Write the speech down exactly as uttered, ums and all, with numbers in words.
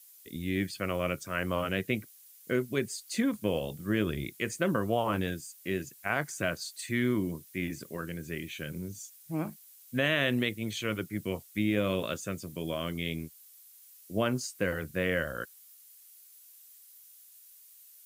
you've spent a lot of time on. I think it's twofold, really. It's number one is is access to these organizations, huh? Then making sure that people feel a sense of belonging once they're there.